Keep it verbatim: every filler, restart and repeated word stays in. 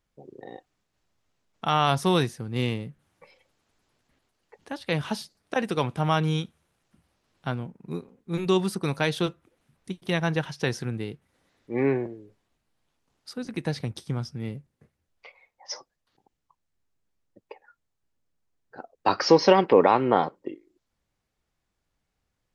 そうね。ああ、そうですよね。確かに走ったりとかもたまに、あの、う運動不足の解消的な感じで走ったりするんで、うん。そういう時確かに効きますね。そうだっけな。爆走スランプをランナーっていう